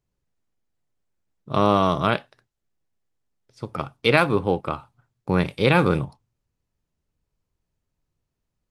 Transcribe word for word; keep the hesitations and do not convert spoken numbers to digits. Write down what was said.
ああ、あれ。そっか。選ぶ方か。ごめん。選ぶの。